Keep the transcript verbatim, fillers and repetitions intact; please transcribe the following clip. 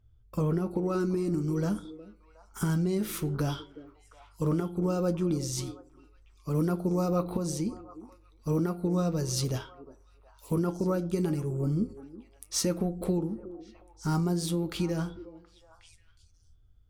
olunaku lw'ameenunula ameefuga, olunaku lw'abajulizi, olunaku lw'abakozi, olunaku lw'abazira, olunaku lwa jjana ne luwumu, ssekukkulu, amazuukira.